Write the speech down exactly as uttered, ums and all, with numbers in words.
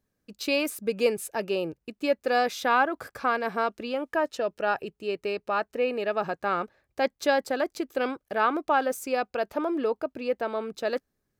The chess begins again इत्यत्र शाहरुख खानः प्रियङ्का चोप्रा इत्येते पात्रे निरवहताम्, तच्च चलच्चित्रं रामपालस्य प्रथमं लोकप्रियतमं चलच्चित्रम्।